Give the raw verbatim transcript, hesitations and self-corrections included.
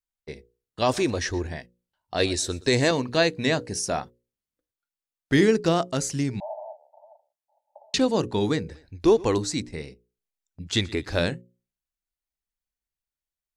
काफी मशहूर हैं। आइए सुनते हैं उनका एक नया किस्सा। पेड़ का असली केशव और गोविंद दो पड़ोसी थे जिनके घर